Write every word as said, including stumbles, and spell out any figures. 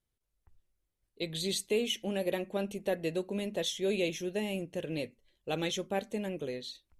Existeix una gran quantitat de documentació i ajuda a Internet, la major part en anglès.